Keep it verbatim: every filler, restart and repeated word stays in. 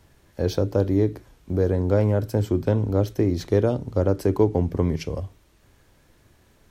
Esatariek beren gain hartzen zuten gazte hizkera garatzeko konpromisoa.